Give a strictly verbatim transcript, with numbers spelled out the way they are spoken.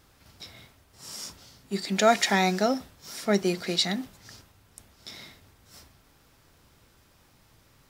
You can draw a triangle for the equation.